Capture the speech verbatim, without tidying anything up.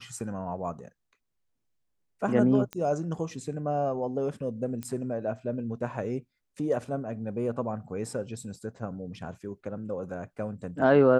سينما مع بعض يعني. فاحنا جميل. دلوقتي عايزين نخش سينما، والله وقفنا قدام السينما، الافلام المتاحه ايه؟ في افلام اجنبيه طبعا كويسه، جيسون ستيتهام ومش عارف ايه والكلام ده، وذا اكاونتنت. ايوه